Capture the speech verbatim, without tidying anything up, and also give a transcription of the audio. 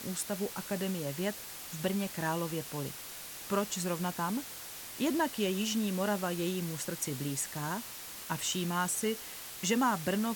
Ústavu Akademie věd v Brně Králově Poli. Proč zrovna tam? Jednak je jižní Morava jejímu srdci blízká a všímá si, že má Brno